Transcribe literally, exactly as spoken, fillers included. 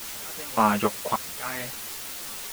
家姐話玉群街